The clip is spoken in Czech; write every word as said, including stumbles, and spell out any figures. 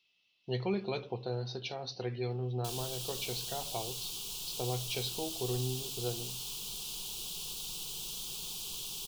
Několik let poté se část regionu známá jako Česká Pfalz stala českou korunní zemí.